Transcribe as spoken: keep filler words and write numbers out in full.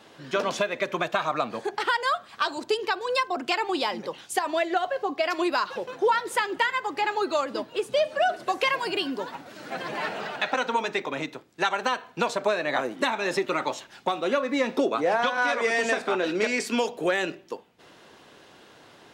Yo no sé de qué tú me estás hablando. Ah, ¿no? Agustín Camuña porque era muy alto. Samuel López porque era muy bajo. Juan Santana porque era muy gordo. Y Steve Brooks porque era muy gringo. Espérate un momentico, mijito. La verdad no se puede negar. Ay. Déjame decirte una cosa. Cuando yo vivía en Cuba, ya yo quiero vienes que tú sepas con el mismo que... cuento.